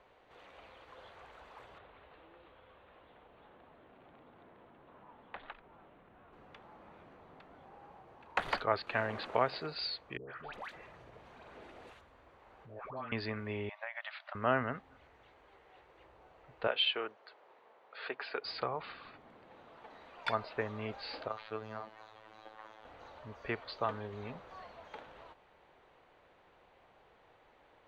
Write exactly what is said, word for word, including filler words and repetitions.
This guy's carrying spices. Beautiful. He's in the negative at the moment. That should fix itself once their needs start filling up and people start moving in.